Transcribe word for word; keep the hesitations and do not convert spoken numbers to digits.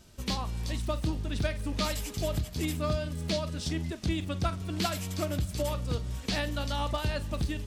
Ich versuchte dich wegzureißen von dieser Höllensporte, schrieb dir Briefe, dachte vielleicht können's Worte ändern, aber es passiert